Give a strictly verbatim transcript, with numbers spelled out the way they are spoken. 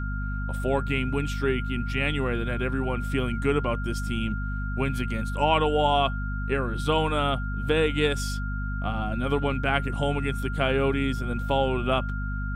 A four-game win streak in January that had everyone feeling good about this team. Wins against Ottawa, Arizona, Vegas, uh, another one back at home against the Coyotes, and then followed it up